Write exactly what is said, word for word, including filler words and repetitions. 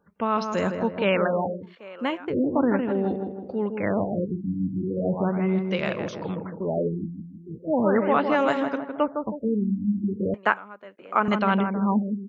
paastoja kokeilla. Ja näiden ympärillä kulkee myyttejä ja uskomuksia. Joku asia on ihan totta, että annetaan nyt